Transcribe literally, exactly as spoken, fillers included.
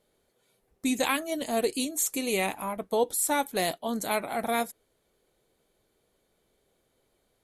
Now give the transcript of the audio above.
Bydd angen yr un sgiliau ar bob safle ond ar raddau